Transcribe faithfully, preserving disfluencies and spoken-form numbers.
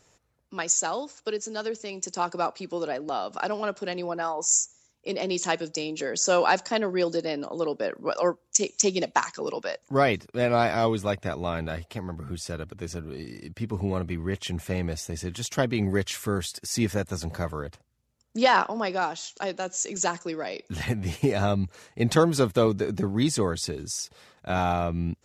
myself, but it's another thing to talk about people that I love. I don't want to put anyone else in any type of danger. So I've kind of reeled it in a little bit, or t- taking it back a little bit. Right. And I, I always like that line. I can't remember who said it, but they said people who want to be rich and famous, they said, just try being rich first, see if that doesn't cover it. Yeah. Oh my gosh. I, that's exactly right. the, um, in terms of though the, the resources, um,